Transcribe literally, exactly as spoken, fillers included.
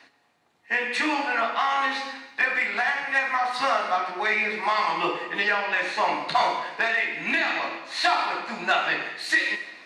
And children are honest, they'll be laughing at my son about the way his mama look, and they all let some punk that ain't never suffered through nothing sitting